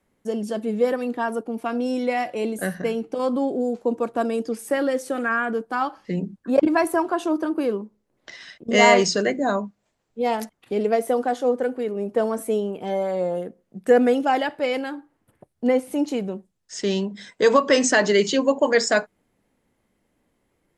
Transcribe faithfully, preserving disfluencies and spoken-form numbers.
eles já viveram em casa com família, eles Aham, têm todo o comportamento selecionado e tal, sim. e ele vai ser um cachorro tranquilo. E É, aí, isso é legal. yeah, ele vai ser um cachorro tranquilo. Então, assim, é, também vale a pena nesse sentido. Sim. Eu vou pensar direitinho, vou conversar